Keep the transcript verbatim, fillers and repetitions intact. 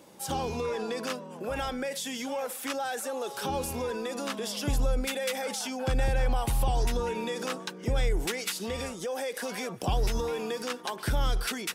Talk, little nigga. When I met you, you were felines in Lacoste, little nigga. The streets love me, they hate you, and that ain't my fault, little nigga. You ain't rich, nigga. Your head could get bought, little nigga. I'm concrete.